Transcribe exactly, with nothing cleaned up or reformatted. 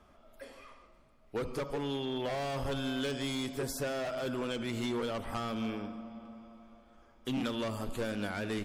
واتقوا الله الذي تساءلون به والأرحام إن الله كان عليكم